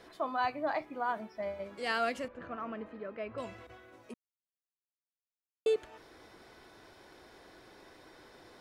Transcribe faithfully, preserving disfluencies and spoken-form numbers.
van maken. Het zou echt hilarisch zijn. Ja, maar ik zet het gewoon allemaal in de video. Oké, okay, kom.